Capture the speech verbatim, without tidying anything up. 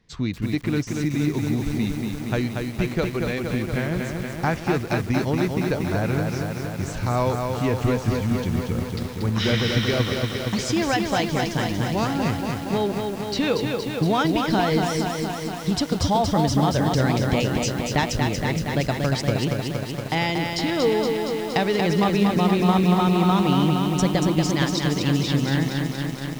Sweet, ridiculous, silly, or goofy. How you pick up a name for your parents. I feel that the only thing that matters is how he addresses you, Jennifer, when you guys are together. I see a red flag here, Simon. Why? Well, two. One, because he took a call from his mother during a date. That's weird, like a first date. And two, everything is mommy, mommy, mommy, mommy, mommy. It's like that movie Snatched with Amy Schumer.